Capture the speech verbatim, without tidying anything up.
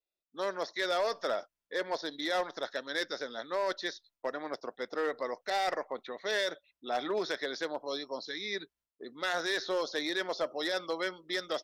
no nos queda otra. Hemos enviado nuestras camionetas en las noches, ponemos nuestro petróleo para los carros, con chofer, las luces que les hemos podido conseguir. Más de eso, seguiremos apoyando, ven, viendo hasta